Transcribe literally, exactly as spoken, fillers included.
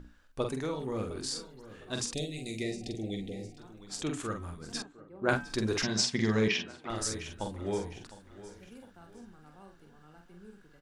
But the girl rose, and turning again to the window, stood for a moment, wrapped in the transfiguration passing on the world.